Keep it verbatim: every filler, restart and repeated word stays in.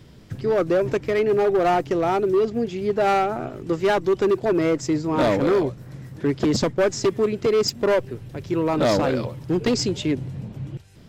Que o Odelmo tá querendo inaugurar aqui lá no mesmo dia da, do viaduto Nicomedes, vocês não, não acham, não? Eu... Porque só pode ser por interesse próprio, aquilo lá no S A I. Não tem sentido.